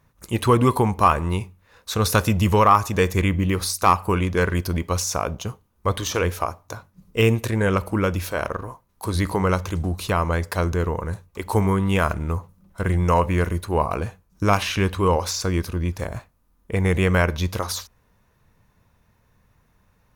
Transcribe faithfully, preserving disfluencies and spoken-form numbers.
I tuoi due compagni sono stati divorati dai terribili ostacoli del rito di passaggio, ma tu ce l'hai fatta. Entri nella culla di ferro, così come la tribù chiama il calderone, e come ogni anno rinnovi il rituale, lasci le tue ossa dietro di te e ne riemergi trasformato.